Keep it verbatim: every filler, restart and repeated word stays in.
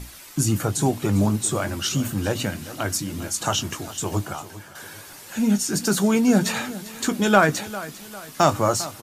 Sie verzog den Mund zu einem schiefen Lächeln, als sie ihm das Taschentuch zurückgab. »Jetzt ist es ruiniert. Tut mir leid.« »Ach was.